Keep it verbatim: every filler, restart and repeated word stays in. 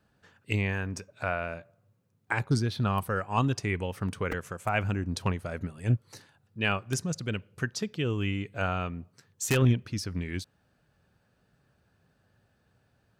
and uh, acquisition offer on the table from Twitter for five hundred twenty-five million dollars. Now, this must have been a particularly um, salient piece of news.